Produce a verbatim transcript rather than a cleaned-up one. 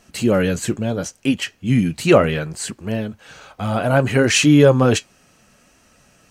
T R A N Superman. That's H U U T R A N Superman. Uh, and I'm Hiroshi. Um, uh,